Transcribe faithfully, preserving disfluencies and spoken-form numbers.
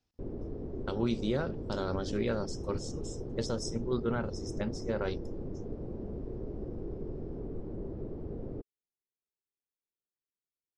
Avui dia, per a la majoria dels corsos, és el símbol d'una resistència heroica.